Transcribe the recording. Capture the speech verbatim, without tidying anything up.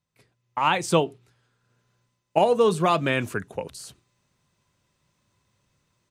I so all those Rob Manfred quotes.